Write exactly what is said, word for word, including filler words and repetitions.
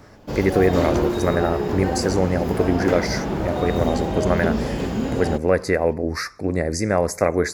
Keď je to jednorázové, to znamená mimo sezóny, alebo to využívaš ako jednorázové, to znamená povedzme v lete alebo už kľudne aj v zime, ale stravuješ